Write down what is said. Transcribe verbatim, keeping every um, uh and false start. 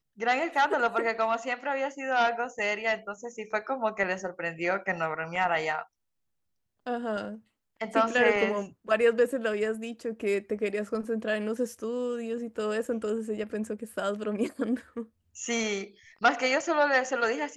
Gran escándalo, porque como siempre había sido algo seria, entonces sí fue como que le sorprendió que no bromeara ya. Ajá. Sí, claro, Entonces, como varias veces le habías dicho que te querías concentrar en los estudios y todo eso, entonces ella pensó que estabas bromeando. sí, más que yo solo le, se lo dije así